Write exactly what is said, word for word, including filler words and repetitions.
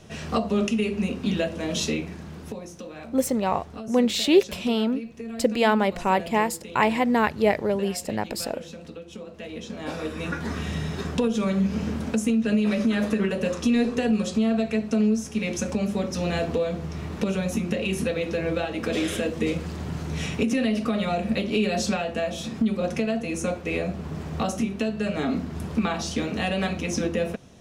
Listen, y'all, when she came to be on my podcast, I had not yet released an episode. Pozsony. A szimpla német nyelvterületet kinőtted, most nyelveket tanulsz, kilépsz a komfortzónádból. Pozsony szinte észrevétlenül válik a részeddé. Itt jön egy kanyar, egy éles váltás, nyugat-kelet, észak-dél. Azt hitted, de nem. Más jön, erre nem készültél fel.